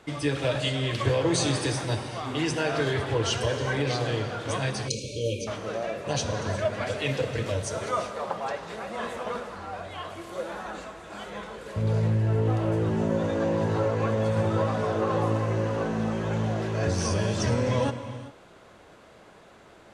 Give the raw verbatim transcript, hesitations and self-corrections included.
Где-то и в Беларуси, естественно, и знают ее и в Польше. Поэтому, если знаете, что такое наш проблема, это интерпретация.